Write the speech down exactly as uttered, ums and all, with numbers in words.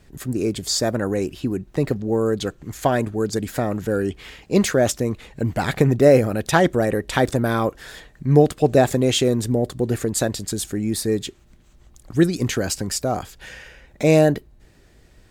from the age of seven or eight, he would think of words or find words that he found very interesting, and back in the day on a typewriter, type them out, multiple definitions, multiple different sentences for usage, really interesting stuff. And